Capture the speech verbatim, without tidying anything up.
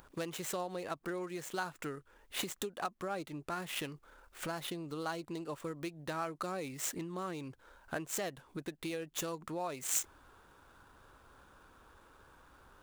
When she saw my uproarious laughter, she stood upright in passion, flashing the lightning of her big dark eyes in mine, and said with a tear-choked voice,